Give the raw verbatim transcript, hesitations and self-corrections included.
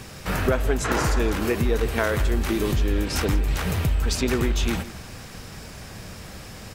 References to Lydia, the character in Beetlejuice, and Christina Ricci.